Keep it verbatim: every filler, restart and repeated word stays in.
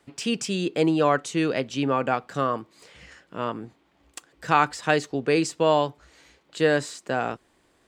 T T N E R two at gmail dot com. Um, Cox High School Baseball. Just uh,